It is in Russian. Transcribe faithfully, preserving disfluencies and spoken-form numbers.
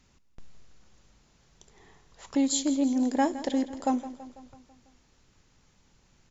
включи ленинград рыбка